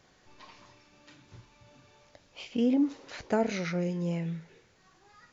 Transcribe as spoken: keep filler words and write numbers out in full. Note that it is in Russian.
фильм вторжение